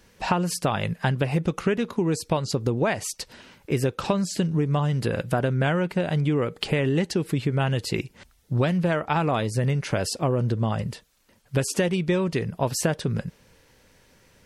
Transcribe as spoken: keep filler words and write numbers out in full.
Palestine and the hypocritical response of the West is a constant reminder that America and Europe care little for humanity when their allies and interests are undermined. The steady building of settlement,